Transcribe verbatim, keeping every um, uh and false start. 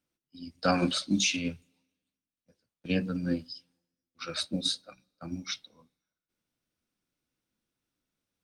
И в данном случае этот преданный ужаснулся там, тому, что